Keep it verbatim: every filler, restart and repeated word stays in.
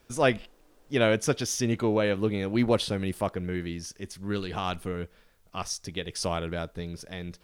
It's like, you know, it's such a cynical way of looking at it. We watch so many fucking movies. It's really hard for us to get excited about things. And